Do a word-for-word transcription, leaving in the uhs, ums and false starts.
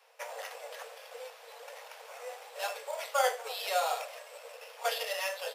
Now, before we start the uh, question and answer